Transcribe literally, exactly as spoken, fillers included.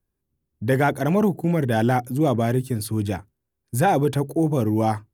Daga ƙaramar hukumar Dala zuwa barikin soja, za a bi ta Ƙofar Ruwa